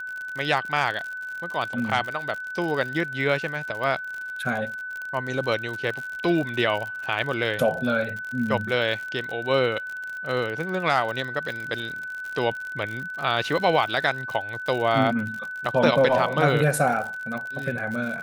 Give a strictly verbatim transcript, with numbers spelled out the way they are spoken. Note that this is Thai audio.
ไม่ยากมากอ่ะเมื่อก่อนสงครามมันต้องแบบสู้กันยืดเยื้อใช่ไหมแต่ว่าใช่พอมีระเบิดนิวเคลียร์ปุ๊บตู้มเดียวหายหมดเลยจบเลยจบเลยเกมโอเวอร์เออซึ่งเรื่องราววันนี้มันก็เป็นเป็นตัวเหมือนอ่าชีวประวัติแล้วกันของตัวดร.ออปเพนไฮเมอร์นักวิทยาศาสตร์ดร.ออปเพนไฮเมอร์